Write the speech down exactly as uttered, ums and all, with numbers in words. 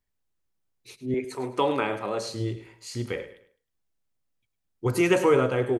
你从东南跑到西西北。我之前在佛罗里达待过，